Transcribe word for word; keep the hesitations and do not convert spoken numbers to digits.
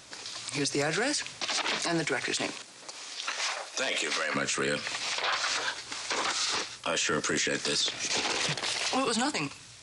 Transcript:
Here's the address and the director's name. Thank you very much, Rhea. I sure appreciate this. Oh, it was nothing.